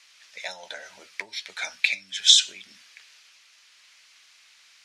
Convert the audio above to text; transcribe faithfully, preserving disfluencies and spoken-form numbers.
The elder would both become kings of Sweden.